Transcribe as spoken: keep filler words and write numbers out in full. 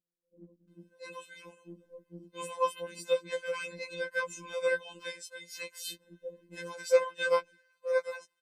Nuevos turistas viajarán en la cápsula Dragon de SpaceX, que fue desarrollada para